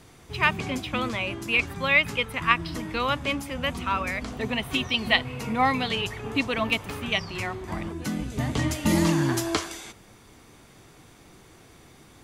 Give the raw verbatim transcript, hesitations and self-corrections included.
Traffic control night, the explorers get to actually go up into the tower. They're going to see things that normally people don't get to see at the airport.